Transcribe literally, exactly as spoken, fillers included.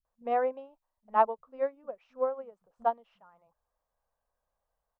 Marry me, and I will clear you as surely as the sun is shining."